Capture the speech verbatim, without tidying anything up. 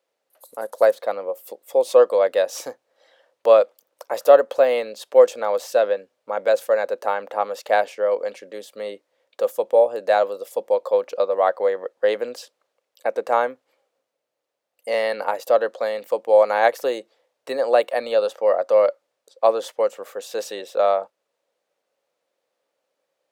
like life's kind of a f- full circle, I guess. But I started playing sports when I was seven. My best friend at the time, Thomas Castro, introduced me to football. His dad was the football coach of the Rockaway Ravens at the time. And I started playing football, and I actually didn't like any other sport. I thought other sports were for sissies. Uh,